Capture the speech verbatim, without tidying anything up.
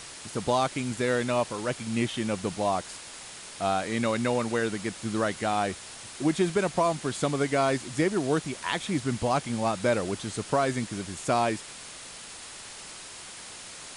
Just the blocking's there enough, or recognition of the blocks, uh, you know, and knowing where to get to the right guy, which has been a problem for some of the guys. Xavier Worthy actually has been blocking a lot better, which is surprising because of his size.